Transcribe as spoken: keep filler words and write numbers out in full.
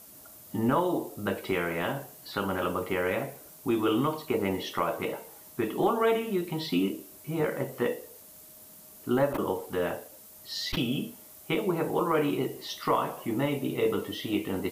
no bacteria, Salmonella bacteria, we will not get any stripe here. But already you can see here at the level of the C, here we have already a stripe. You may be able to see it in this